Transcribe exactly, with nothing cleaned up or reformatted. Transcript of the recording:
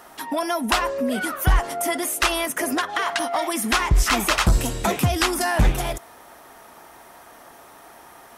Wanna rock me, flock to the stands, cause my op always watch. I said, okay, okay, loser.